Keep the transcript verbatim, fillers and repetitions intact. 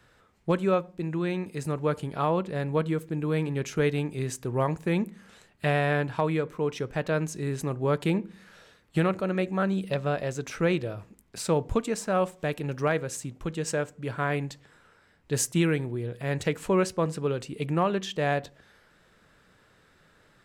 what you have been doing is not working out, and what you have been doing in your trading is the wrong thing, and how you approach your patterns is not working, you're not going to make money ever as a trader. So put yourself back in the driver's seat, put yourself behind the steering wheel and take full responsibility. Acknowledge that